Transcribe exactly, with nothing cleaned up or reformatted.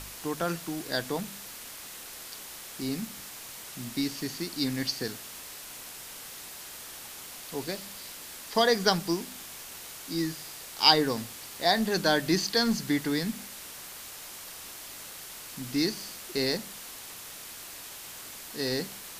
total two atom in B C C unit cell. Okay, for example is iron, and the distance between this A, A